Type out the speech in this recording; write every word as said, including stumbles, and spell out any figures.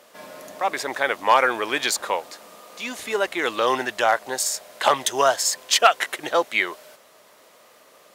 Probably some kind of modern religious cult. Do you feel like you're alone in the darkness? Come to us. Chuck can help you.